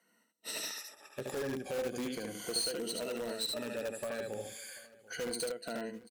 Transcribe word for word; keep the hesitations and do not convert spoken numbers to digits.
According to Paul the Deacon, the site was otherwise unidentifiable. Transductine